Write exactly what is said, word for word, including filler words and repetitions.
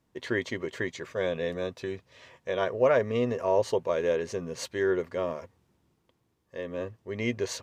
They treat you, but treat your friend. Amen, too. And I, what I mean also by that is in the Spirit of God. Amen. We need to